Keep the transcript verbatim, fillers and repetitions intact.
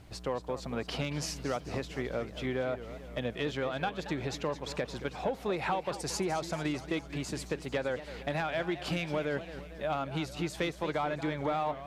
historical, some of the kings throughout the history of Judah and of Israel, and not just do historical sketches, but hopefully help us to see how some of these big pieces fit together, and how every king, whether um, he's, he's faithful to God and doing well,